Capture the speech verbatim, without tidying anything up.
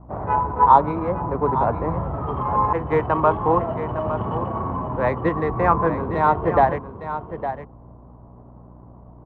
आगे ये देखो दिखाते हैं gate number four get number four तो एग्जिट लेते हैं और फिर मिलते हैं आपसे डायरेक्ट मिलते हैं आपसे डायरेक्ट